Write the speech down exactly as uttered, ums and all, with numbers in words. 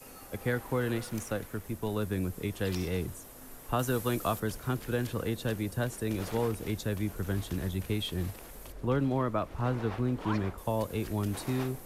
a care coordination site for people living with H I V AIDS. Positive Link offers confidential H I V testing as well as H I V prevention education. To learn more about Positive Link, you may call eight one two,